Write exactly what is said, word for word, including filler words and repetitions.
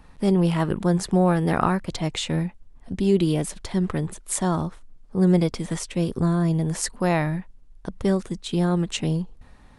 Then we have it once more in their architecture, a beauty as of temperance itself, limited to the straight line and the square, a builded geometry.